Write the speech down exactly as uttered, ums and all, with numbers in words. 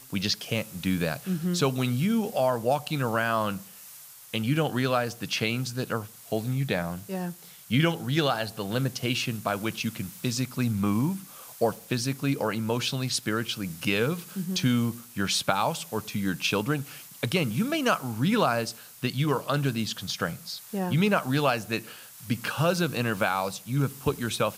We just can't do that. Mm-hmm. So when you are walking around and you don't realize the chains that are holding you down, yeah. you don't realize the limitation by which you can physically move or physically or emotionally, spiritually give mm-hmm. to your spouse or to your children. Again, you may not realize that you are under these constraints. Yeah. You may not realize that because of inner vows, you have put yourself